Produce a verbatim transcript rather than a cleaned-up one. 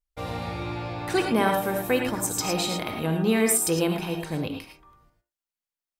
Click now for a free consultation at your nearest D M K clinic.